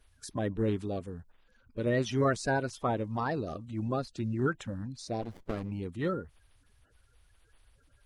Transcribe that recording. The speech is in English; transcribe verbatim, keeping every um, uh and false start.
my brave lover. But as you are satisfied of my love, you must in your turn satisfy me of yours.